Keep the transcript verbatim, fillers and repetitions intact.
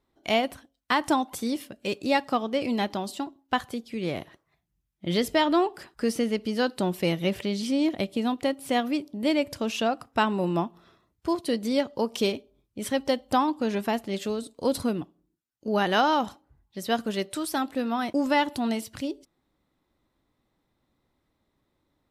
être attentif et y accorder une attention particulière. J'espère donc que ces épisodes t'ont fait réfléchir et qu'ils ont peut-être servi d'électrochoc par moment pour te dire « Ok, il serait peut-être temps que je fasse les choses autrement. » Ou alors, j'espère que j'ai tout simplement ouvert ton esprit